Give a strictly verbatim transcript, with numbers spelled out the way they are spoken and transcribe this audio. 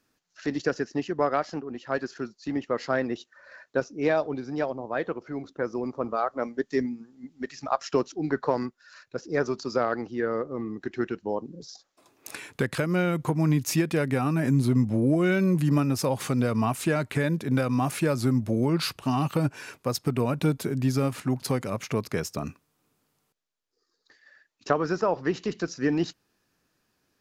finde ich das jetzt nicht überraschend und ich halte es für ziemlich wahrscheinlich, dass er, und es sind ja auch noch weitere Führungspersonen von Wagner mit dem, mit diesem Absturz umgekommen, dass er sozusagen hier ähm, getötet worden ist. Der Kreml kommuniziert ja gerne in Symbolen, wie man es auch von der Mafia kennt, in der Mafia-Symbolsprache. Was bedeutet dieser Flugzeugabsturz gestern? Ich glaube, es ist auch wichtig, dass wir nicht